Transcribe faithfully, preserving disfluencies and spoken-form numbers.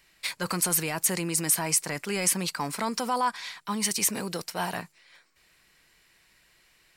Dokonca s viacerými sme sa aj stretli, aj som ich konfrontovala a oni sa ti smejú do tváre.